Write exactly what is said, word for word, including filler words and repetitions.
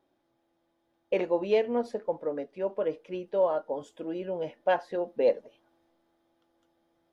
El gobierno se comprometió por escrito a construir un espacio verde.